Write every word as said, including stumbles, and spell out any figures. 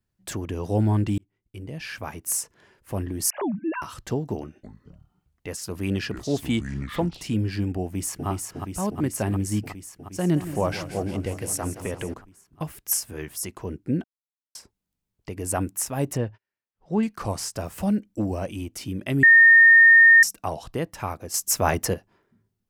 Tour de Romandie in der Schweiz von Luis Turgon. Der slowenische Profi vom Team Jumbo-Visma baut mit seinem Sieg seinen Vorsprung in der Gesamtwertung auf zwölf Sekunden aus. Der Gesamtzweite, Rui Costa von U A E Team Emirates, ist auch der Tageszweite.